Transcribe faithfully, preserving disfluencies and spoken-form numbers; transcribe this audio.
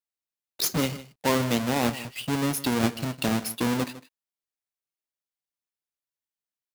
may or may not have humans directing dogs during the